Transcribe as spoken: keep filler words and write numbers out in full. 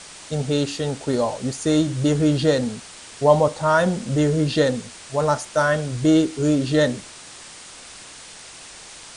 in Haitian Creole. You say Berigen. One more time, Berigen. One last time, Berigen.